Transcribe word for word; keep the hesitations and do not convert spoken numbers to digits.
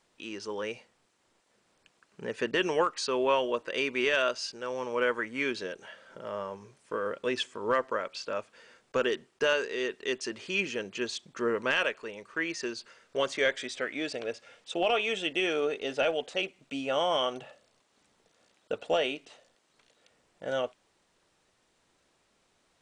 easily. And if it didn't work so well with the A B S, no one would ever use it, um, for at least for rep wrap stuff. But it does it its adhesion just dramatically increases once you actually start using this. So what I'll usually do is I will tape beyond the plate, and I'll